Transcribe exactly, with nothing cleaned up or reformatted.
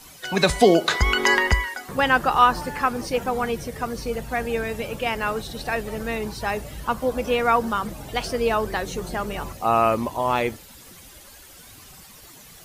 with a fork. When I got asked to come and see if I wanted to come and see the premiere of it again, I was just over the moon. So I brought my dear old mum. Less of the old though, she'll tell me off. Um, I've